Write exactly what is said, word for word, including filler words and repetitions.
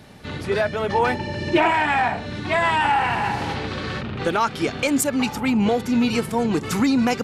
See that, Billy Boy? Yeah! Yeah! The Nokia N seventy-three multimedia phone with three megapixels